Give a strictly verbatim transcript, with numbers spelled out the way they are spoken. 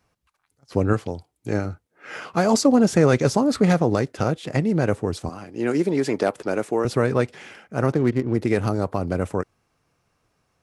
That's wonderful. Yeah. I also want to say, like, as long as we have a light touch, any metaphor is fine. You know, even using depth metaphors, right? Like, I don't think we need, we need to get hung up on metaphor